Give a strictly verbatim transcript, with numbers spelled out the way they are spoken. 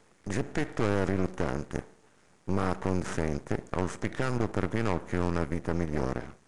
Geppetto è riluttante, ma consente, auspicando per Pinocchio una vita migliore.